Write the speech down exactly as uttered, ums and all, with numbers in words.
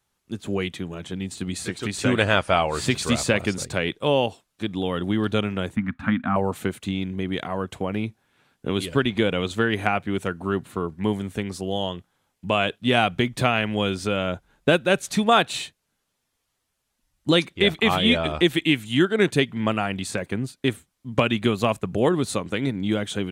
It's way too much. It needs to be sixty. It took two sec- and a half hours. Sixty seconds tight. Oh, good Lord! We were done in I think a tight hour fifteen, maybe hour twenty. It was yeah. pretty good. I was very happy with our group for moving things along. But yeah, big time was uh, that. That's too much. Like yeah, if if I, you uh... if if you're gonna take my ninety seconds, if Buddy goes off the board with something and you actually have